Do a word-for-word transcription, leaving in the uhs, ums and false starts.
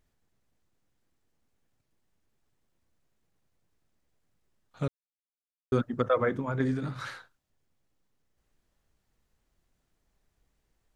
हाँ, तो नहीं पता भाई तुम्हारे जितना।